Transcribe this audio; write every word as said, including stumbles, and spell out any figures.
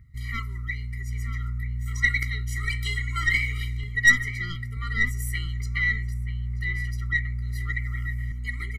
cavalry, because he's not hungry. So technically, drinking money! The dad's a drunk, the mother is a saint, and there's just a random goose running around. And when